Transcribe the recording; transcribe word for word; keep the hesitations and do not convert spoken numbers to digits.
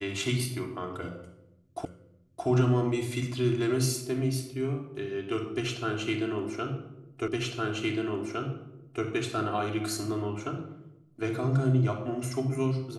e, şey istiyor kanka. Ko- kocaman bir filtreleme sistemi istiyor. E, dört beş tane şeyden oluşan. dört beş tane şeyden oluşan. dört beş tane ayrı kısımdan oluşan. Ve kanka hani yapmamız çok zor.